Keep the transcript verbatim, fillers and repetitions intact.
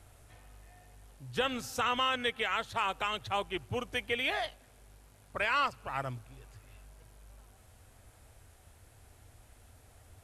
जन सामान्य की आशा आकांक्षाओं की पूर्ति के लिए प्रयास प्रारंभ किए थे।